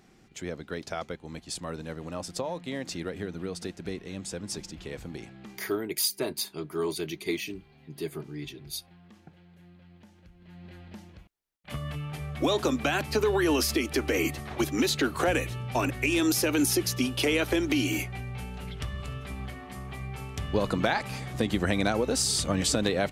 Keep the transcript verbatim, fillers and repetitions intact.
which we have a great topic, will make you smarter than everyone else. It's all guaranteed right here in the Real Estate Debate, A M seven sixty K F M B. Current extent of girls' education in different regions. Welcome back to the Real Estate Debate with Mister Credit on A M seven sixty K F M B. Welcome back. Thank you for hanging out with us on your Sunday afternoon.